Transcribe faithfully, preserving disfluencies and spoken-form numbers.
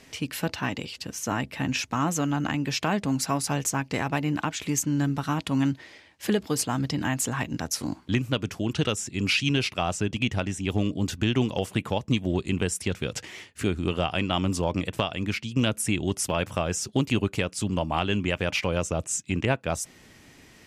Tieck verteidigt. Es sei kein Spar-, sondern ein Gestaltungshaushalt, sagte er bei den abschließenden Beratungen. Philipp Rösler mit den Einzelheiten dazu. Lindner betonte, dass in Schiene, Straße, Digitalisierung und Bildung auf Rekordniveau investiert wird. Für höhere Einnahmen sorgen etwa ein gestiegener C O zwei Preis und die Rückkehr zum normalen Mehrwertsteuersatz in der Gast-